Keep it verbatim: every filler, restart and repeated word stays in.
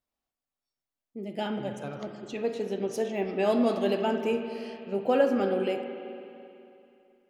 לגמרי, אני חושבת שזה נושא שמאוד מאוד רלוונטי והוא כל הזמן עולה.